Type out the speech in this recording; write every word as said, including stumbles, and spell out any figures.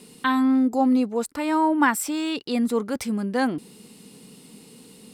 आं गमनि बस्थायाव मासे एन्जर गोथै मोनदों।